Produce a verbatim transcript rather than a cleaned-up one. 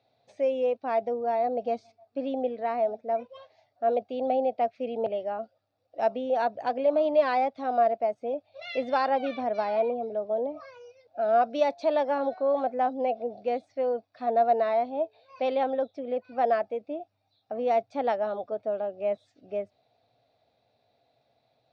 से ये फ़ायदा हुआ है, हमें गैस फ्री मिल रहा है, मतलब हमें तीन महीने तक फ्री मिलेगा। अभी अब अगले महीने आया था हमारे पैसे, इस बार अभी भरवाया नहीं हम लोगों ने। अभी अच्छा लगा हमको, मतलब हमने गैस पे खाना बनाया है, पहले हम लोग चूल्हे पे बनाते थे, अभी अच्छा लगा हमको थोड़ा गैस गैस